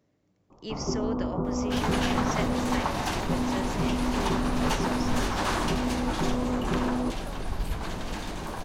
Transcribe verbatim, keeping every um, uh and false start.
If so, the opposition can set aside consequences and include resources.